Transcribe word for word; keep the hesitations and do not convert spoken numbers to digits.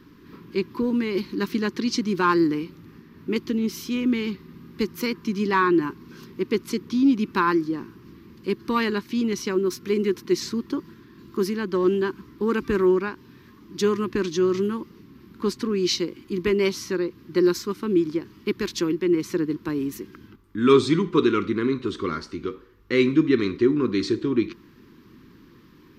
e come la filatrice di valle mettono insieme pezzetti di lana e pezzettini di paglia e poi alla fine si ha uno splendido tessuto, così la donna, ora per ora, giorno per giorno, costruisce il benessere della sua famiglia e perciò il benessere del paese. Lo sviluppo dell'ordinamento scolastico è indubbiamente uno dei settori